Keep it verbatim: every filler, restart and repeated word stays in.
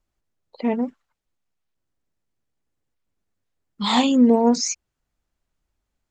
claro. Ay, no, sí.